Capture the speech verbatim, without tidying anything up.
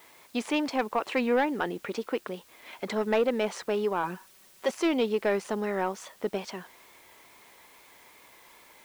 You seem to have got through your own money pretty quickly, and to have made a mess where you are. The sooner you go somewhere else, the better.